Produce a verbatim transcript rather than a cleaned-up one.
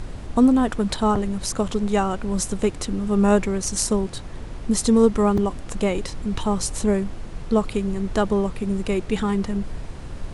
On the night when Tarling of Scotland Yard was the victim of a murderous assault, Mister Milburgh unlocked the gate and passed through, locking and double-locking the gate behind him.